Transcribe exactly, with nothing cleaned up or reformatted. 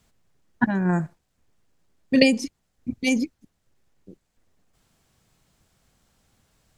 Ha. Müneccim, müneccim